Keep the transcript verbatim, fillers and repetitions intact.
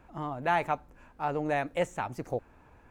อ๋อได้ครับโรงแรม เอส สามสิบหก